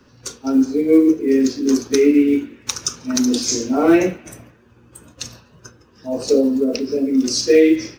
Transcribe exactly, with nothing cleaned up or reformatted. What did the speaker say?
On Zoom is Miz Beatty and Mister Nye. Also representing the state